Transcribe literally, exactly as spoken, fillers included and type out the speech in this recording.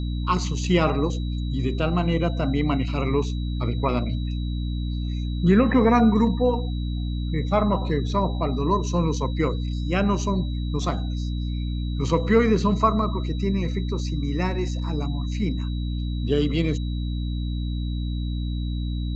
asociarlos y de tal manera también manejarlos adecuadamente. Y el otro gran grupo de fármacos que usamos para el dolor son los opioides, ya no son los antes. Los opioides son fármacos que tienen efectos similares a la morfina, de ahí viene